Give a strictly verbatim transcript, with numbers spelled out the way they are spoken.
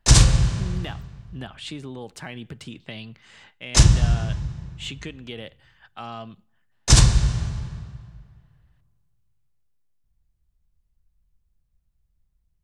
No, no, she's a little tiny petite thing, and uh, she couldn't get it. Um,